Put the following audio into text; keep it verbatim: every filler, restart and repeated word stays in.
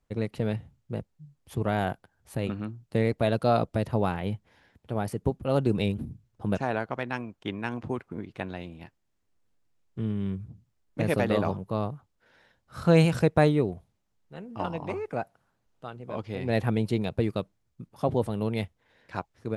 เล็กๆใช่ไหมแบบสุราใส่อือฮึตัวเล็กไปแล้วก็ไปถวายถวายเสร็จปุ๊บแล้วก็ดื่มเองผมแบบใช่แล้วก็ไปนั่งกินนั่งพูดคุยกันอะไรอย่างเงี้ยอืมไม่แต่ส่วนเคยไปเลยเหรอตัวผมก็เคยเคยไปอยู่นั้นอ๋อตอนเด็กๆละตอนที่แบบโอเคไม่มีอะไรทำจริงๆอ่ะไปอยู่กับครอบครัวฝั่งนู้นไงครับคือแบ